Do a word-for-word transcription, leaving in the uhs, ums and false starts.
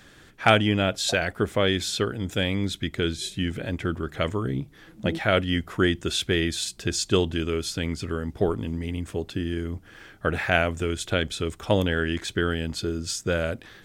how do you not sacrifice certain things because you've entered recovery? Like, how do you create the space to still do those things that are important and meaningful to you, or to have those types of culinary experiences that